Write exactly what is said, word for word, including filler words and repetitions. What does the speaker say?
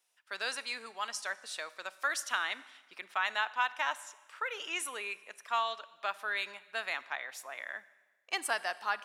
For those of you who want to start the show for the first time, you can find that podcast pretty easily. It's called Buffering the Vampire Slayer. Inside that podcast,